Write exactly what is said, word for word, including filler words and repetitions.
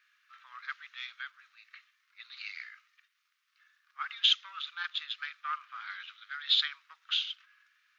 for every day of every week in the year. Why do you suppose the Nazis made bonfires of the very same books